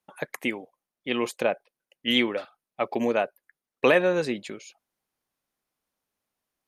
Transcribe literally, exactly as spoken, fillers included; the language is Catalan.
actiu, il·lustrat, lliure, acomodat, ple de desitjos.